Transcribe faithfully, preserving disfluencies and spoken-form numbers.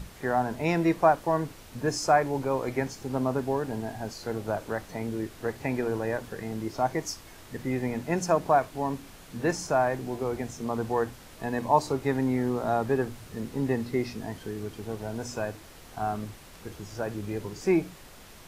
If you're on an A M D platform, this side will go against the motherboard, and it has sort of that rectangular, rectangular layout for A M D sockets. If you're using an Intel platform, this side will go against the motherboard, and they've also given you a bit of an indentation, actually, which is over on this side, um, which is the side you'll be able to see.